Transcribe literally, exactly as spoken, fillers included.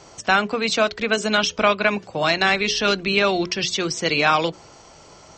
Stanković otkriva za naš program ko je najviše odbijao učešće u serijalu